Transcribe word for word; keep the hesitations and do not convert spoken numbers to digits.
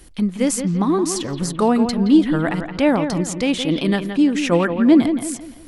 And this monster was going to meet her at Darrelton Station in a few short minutes.